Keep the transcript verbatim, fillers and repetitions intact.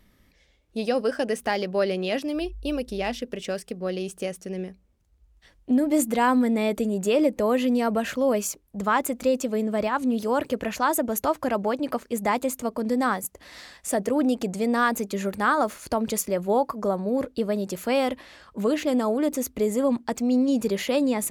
Ее выходы стали более нежными, и макияж и прически более естественными. Ну, без драмы на этой неделе тоже не обошлось. двадцать третьего января в Нью-Йорке прошла забастовка работников издательства Condé Nast. Сотрудники двенадцати журналов, в том числе Vogue, Glamour и Vanity Fair, вышли на улицы с призывом отменить решение